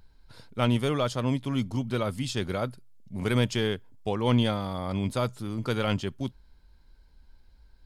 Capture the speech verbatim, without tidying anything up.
La nivelul așa numitului grup de la Visegrad, în vreme ce Polonia a anunțat încă de la început